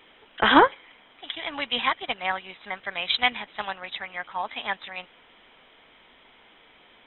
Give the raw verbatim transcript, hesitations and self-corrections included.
Uh-huh. Thank you, and we'd be happy to mail you some information and have someone return your call to answer any